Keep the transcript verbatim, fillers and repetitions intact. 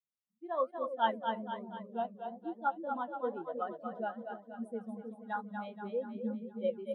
Biraz sosyal sorumluluğumuz var. İlk hafta maçlarıyla başlayacak. Bu sezonki planlı M V, ligin devre